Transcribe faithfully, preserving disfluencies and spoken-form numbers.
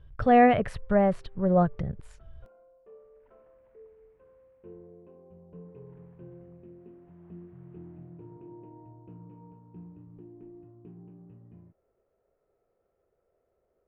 Clara expressed reluctance.